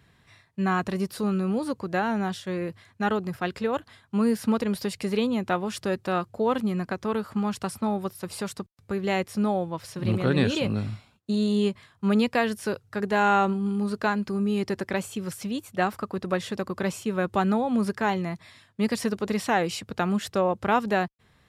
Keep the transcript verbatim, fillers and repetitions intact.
на традиционную музыку, да, наш народный фольклор, мы смотрим с точки зрения того, что это корни, на которых может основываться все, что появляется нового в современном ну, конечно, мире. Да. И мне кажется, когда музыканты умеют это красиво свить, да, в какое-то большое такое красивое панно музыкальное, мне кажется, это потрясающе, потому что, правда,